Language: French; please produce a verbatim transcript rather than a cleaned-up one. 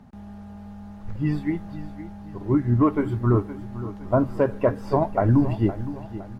dix-huit rue du Lotus Bleu, vingt-sept, quatre cents à Louviers